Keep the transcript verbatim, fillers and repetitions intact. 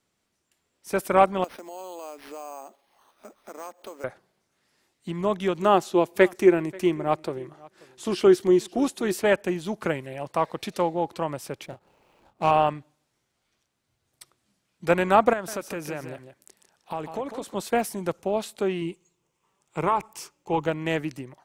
Sestra Radmila se molila za ratove i mnogi od nas su afektirani tim ratovima. Slušali smo iskustvo iz sveta iz Ukrajine, jel tako, čitavog ovog tromesečja. Um, da ne nabrajam sa te zemlje, ali koliko smo svesni da postoji rat koga ne vidimo.